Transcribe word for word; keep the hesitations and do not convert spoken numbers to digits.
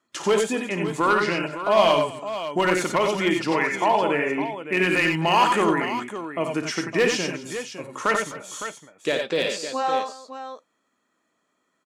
twisted inversion of what is supposed to be a joyous holiday. It is a mockery of the traditions of Christmas. Get this. Well, well.